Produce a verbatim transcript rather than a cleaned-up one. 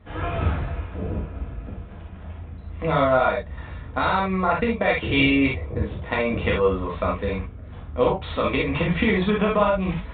Alright. Um, I think back here is painkillers or something. Oops, I'm getting confused with the buttons.